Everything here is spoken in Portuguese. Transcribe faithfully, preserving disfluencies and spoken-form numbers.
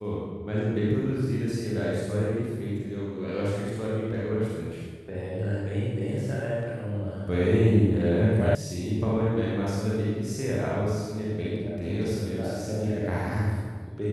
Pô, mas é bem produzido, assim, a história é bem feita, entendeu? Eu acho que a história me pega bastante. Pega, né? Bem, bem essa época, não, né? Bem, é, cara, sim, pô, é uma cena bem visceral, assim, é bem intensa mesmo, Tá, você fica, é, caraca.